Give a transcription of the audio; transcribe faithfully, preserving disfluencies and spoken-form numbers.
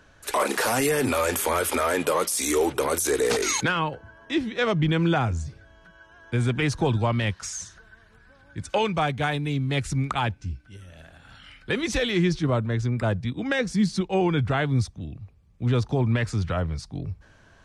On Kaya nine five nine dot co dot za. Now, if you've ever been in Mlazi, there's a place called Guamex. It's owned by a guy named Max Mqadi. Yeah. Let me tell you a history about Max Mqadi. Max used to own a driving school, which was called Max's Driving School.